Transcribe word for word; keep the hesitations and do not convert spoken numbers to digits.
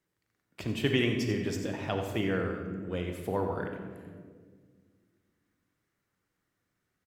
contributing to just a healthier way forward.